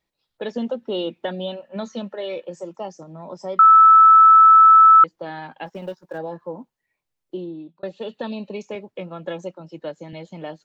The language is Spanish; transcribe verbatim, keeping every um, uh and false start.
pero siento que también no siempre es el caso, ¿no? O sea, está haciendo su trabajo y pues es también triste encontrarse con situaciones en las